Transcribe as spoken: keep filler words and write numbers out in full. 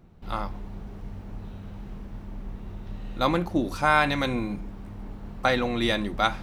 อ้าวแล้วมันขู่ฆ่าเนี่ยมันไปโรงเรียนอยู่ปะ